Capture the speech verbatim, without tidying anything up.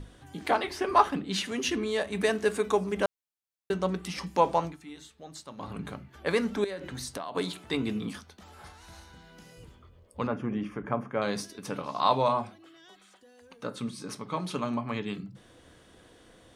Ich kann nichts mehr machen. Ich wünsche mir eventuell kommt wieder, damit ich Superbahngefäß Monster machen kann. Eventuell tust du, aber ich denke nicht. Und natürlich für Kampfgeist et cetera. Aber dazu müssen wir erstmal kommen. Solange machen wir hier den